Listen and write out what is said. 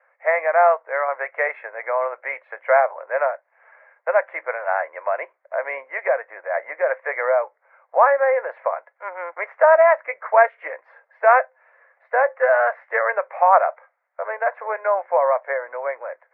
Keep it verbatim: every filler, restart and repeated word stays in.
hanging out. They're on vacation. They're going to the beach. They're traveling. They're not They're not keeping an eye on your money. I mean, you got to do that. You got to figure out, why am I in this fund? Mm-hmm. I mean, start asking questions. Start, start uh, stirring the pot up. I mean, that's what we're known for up here in New England.